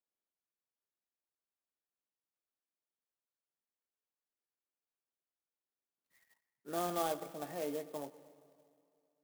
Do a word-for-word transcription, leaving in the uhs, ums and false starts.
No, no, el personaje de ella como